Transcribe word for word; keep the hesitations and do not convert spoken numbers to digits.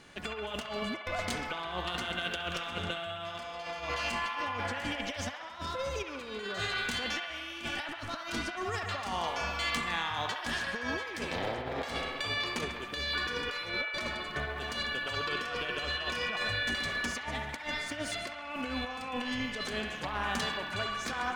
Going on. No, no, no, no, no, no. I'm gonna tell you just how I feel. Today, everything's a rip-off. Now, that's for real. San Francisco, New Orleans, I've been trying every place I